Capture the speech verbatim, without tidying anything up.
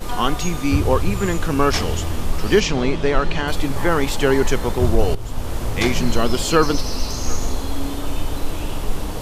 On T V or even in commercials, traditionally they are cast in very stereotypical roles. Asians are the servants,